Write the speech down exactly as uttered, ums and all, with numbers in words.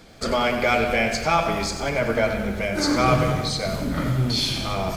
Mine got advanced copies. I never got an advanced copy, so uh,